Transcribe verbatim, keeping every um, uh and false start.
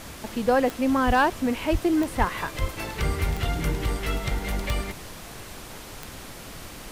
في دولة الإمارات من حيث المساحة.